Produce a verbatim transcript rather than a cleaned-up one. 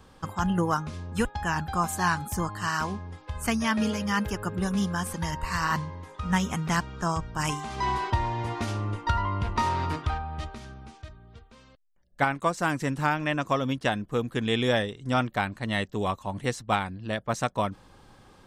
นครหลวงหยุดการก่อสร้างชั่วคราวสยามมีรายงานเกี่ยวกับเรื่องนี้มาเสนอทานในอันดับต่อไปการก่อสร้างเส้นทางในนครหลวงเวียงจันทน์เพิ่มขึ้นเรื่อยๆย้อนการขยายตัวของเทศบาลและประชากร